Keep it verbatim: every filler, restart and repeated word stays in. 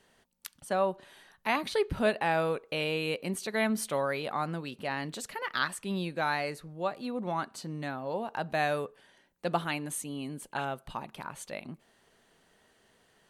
So I actually put out a Instagram story on the weekend, just kind of asking you guys what you would want to know about the behind the scenes of podcasting.